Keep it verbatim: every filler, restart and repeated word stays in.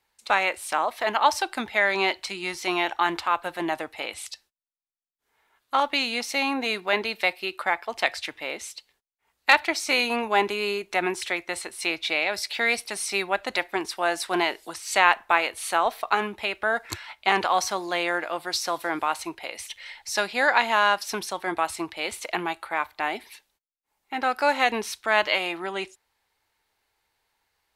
by itself and also comparing it to using it on top of another paste. I'll be using the Wendy Vecchi Crackle Texture Paste. After seeing Wendy demonstrate this at C H A, I was curious to see what the difference was when it was sat by itself on paper and also layered over silver embossing paste. So here I have some silver embossing paste and my craft knife. And I'll go ahead and spread a really